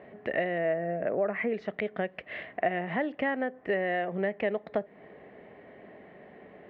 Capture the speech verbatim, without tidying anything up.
ورحيل شقيقك، هل كانت هناك نقطة